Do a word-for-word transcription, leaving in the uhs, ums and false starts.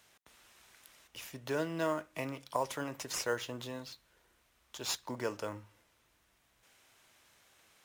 If you don't know any alternative search engines, just Google them.